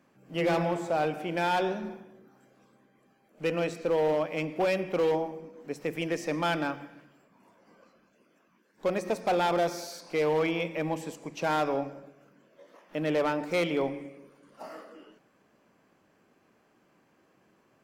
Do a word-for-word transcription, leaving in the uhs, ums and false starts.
Llegamos al final de nuestro encuentro de este fin de semana con estas palabras que hoy hemos escuchado en el Evangelio.